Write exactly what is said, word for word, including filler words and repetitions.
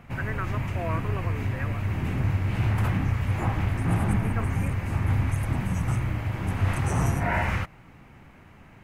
แน่นอนว่าคอต้องระวังอยู่แล้วอ่ะไม่ต้องคิด